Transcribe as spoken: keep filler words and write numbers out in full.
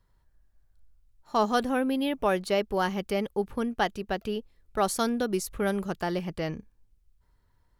সহধৰ্মিনীৰ পৰ্যায় পোৱাহেঁতেন ওফোন্দ পাতি পাতি প্ৰচণ্ড বিস্ফোৰণ ঘটালেহেঁতেন